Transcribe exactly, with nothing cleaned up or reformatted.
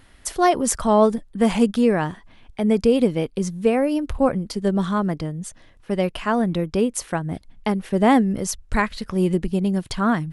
This flight was called the Hegira, and the date of it is very important to the Mohammedans, for their calendar dates from it, and for them is practically the beginning of time.